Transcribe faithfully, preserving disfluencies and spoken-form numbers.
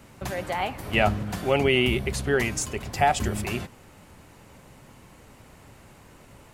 Over a day? Yeah. When we experienced the catastrophe,